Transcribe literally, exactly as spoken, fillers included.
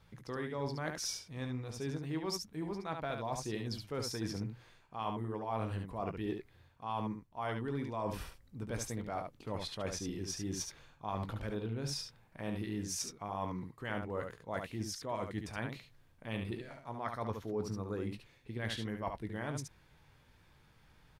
like three goals max in a season. He was he wasn't that bad last year in his first season. Um, we relied on him quite a bit. Um, I really love the best thing about Josh Tracy is his um, competitiveness and his um, groundwork. Like he's got a good tank, and he, unlike other forwards in the league, he can actually move up the ground.